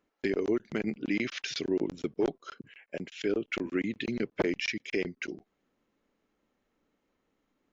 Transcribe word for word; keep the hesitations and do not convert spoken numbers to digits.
The old man leafed through the book and fell to reading a page he came to.